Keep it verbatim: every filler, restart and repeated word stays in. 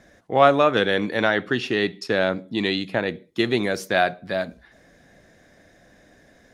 Well, I love it, and and I appreciate uh, you know you kind of giving us that that